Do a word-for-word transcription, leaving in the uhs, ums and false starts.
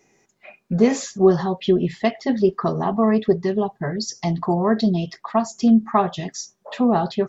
This will help you effectively collaborate with developers and coordinate cross-team projects throughout your